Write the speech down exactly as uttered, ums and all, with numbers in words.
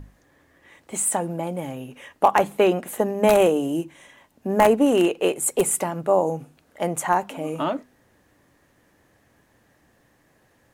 There's so many, but I think for me, maybe it's Istanbul in Turkey. Oh.